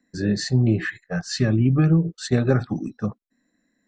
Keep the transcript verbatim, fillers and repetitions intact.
Significa sia libero sia gratuito.